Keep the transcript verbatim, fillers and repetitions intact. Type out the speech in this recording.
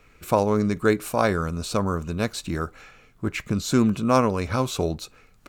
following the Great Fire in the summer of the next year, which consumed not only households,